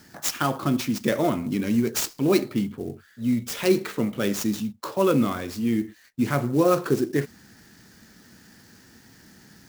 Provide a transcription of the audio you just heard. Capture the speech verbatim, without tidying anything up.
That's how countries get on. You know, you exploit people, you take from places, you colonize, you you have workers at different